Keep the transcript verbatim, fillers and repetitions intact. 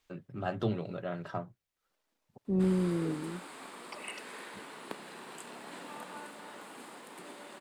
蛮动容的，让人看。嗯。